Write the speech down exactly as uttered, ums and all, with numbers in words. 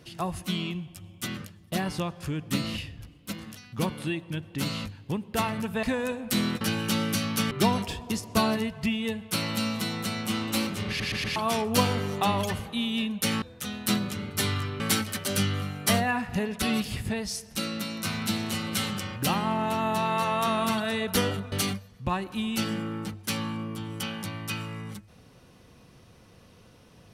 auf ihn, er sorgt für dich. Gott segnet dich und deine Werke. Gott ist bei dir. Schaue auf ihn. Er hält dich fest. Bleibe bei ihm.